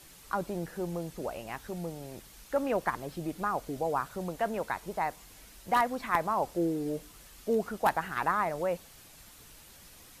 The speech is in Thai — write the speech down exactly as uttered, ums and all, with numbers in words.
เอาจริงคือมึงสวยอย่างเงี้ยคือมึงก็มีโอกาสในชีวิตมากกว่ากูป่าววะคือมึงก็มีโอกาสที่จะได้ผู้ชายมากกว่ากูกูคือกว่าจะหาได้นะเว้ย